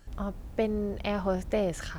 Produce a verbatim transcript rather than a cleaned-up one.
อ๋อเป็นแอร์โฮสเตสค่ะ